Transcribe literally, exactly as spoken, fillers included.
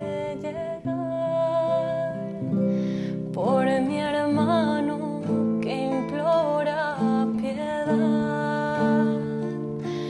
Por mi hermano que implora piedad.